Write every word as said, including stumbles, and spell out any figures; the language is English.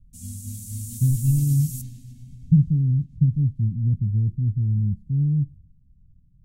There are a couple temples that you have to go through to remain scoring.